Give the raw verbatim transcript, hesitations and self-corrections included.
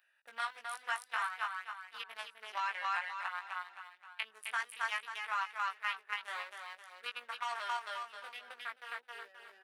The moment swept on, even as the water got gone, and the sun began to drop behind the hills, leaving the hollows including the front